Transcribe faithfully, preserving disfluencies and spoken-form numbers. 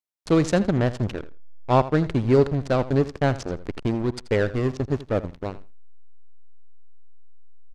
So he sent a messenger, offering to yield himself and his castle if the king would spare his and his brother's life.